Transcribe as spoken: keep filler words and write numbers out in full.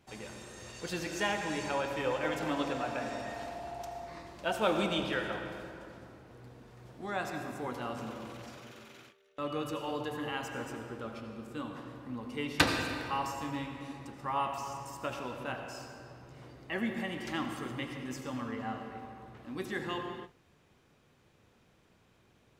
again, which is exactly how I feel every time I look at my bank. That's why we need your help. We're asking for four thousand dollars. I'll go to all different aspects of the production of the film, from locations to costuming, to props, to special effects. Every penny counts towards making this film a reality. And with your help,